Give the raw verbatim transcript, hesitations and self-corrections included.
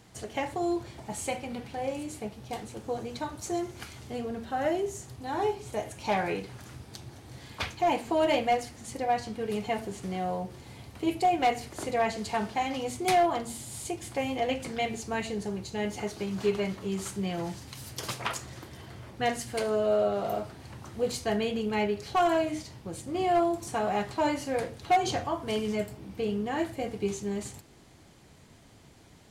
Councillor Caffel, a seconder please. Thank you, Councillor Courtney Thompson. Anyone oppose? No? So that's carried. Okay, fourteen, matters for consideration, building and health is nil. fifteen, matters for consideration, town planning is nil. And sixteen, elected members' motions on which notice has been given is nil. Matters for which the meeting may be closed was nil. So our closure, closure of meeting, there being no further business,